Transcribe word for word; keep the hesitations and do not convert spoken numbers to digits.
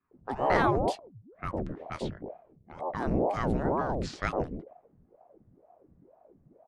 Mount. Um, Governor Burke's son.